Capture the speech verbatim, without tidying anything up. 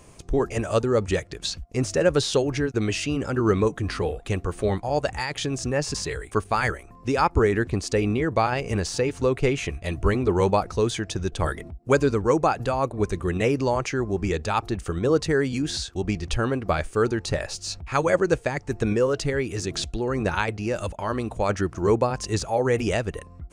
support, and other objectives. Instead of a soldier, the machine under remote control can perform all the actions necessary for firing. The operator can stay nearby in a safe location and bring the robot closer to the target. Whether the robot dog with a grenade launcher will be adopted for military use will be determined by further tests. However, the fact that the military is exploring the idea of arming quadruped robots is already evident.